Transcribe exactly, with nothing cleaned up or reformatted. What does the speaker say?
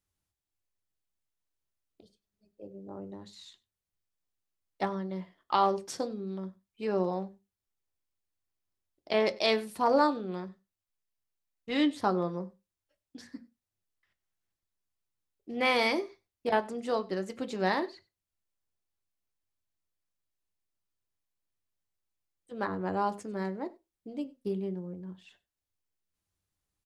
İkide gelin oynar. Yani altın mı? Yo. Ev, ev falan mı? Düğün salonu. Ne? Yardımcı ol biraz. İpucu ver. Mermer, altın mermer. Şimdi gelin oynar.